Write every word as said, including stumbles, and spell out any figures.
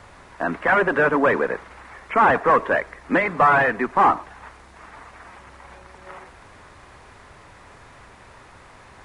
and carry the dirt away with it. Try Protec, made by DuPont.